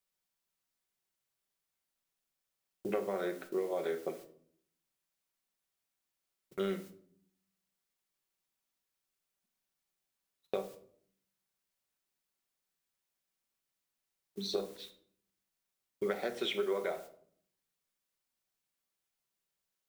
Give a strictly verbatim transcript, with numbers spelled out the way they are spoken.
برافو عليك، برافو عليك والله. إمم. صح. بالضبط. ما بيحسّش بالوجع.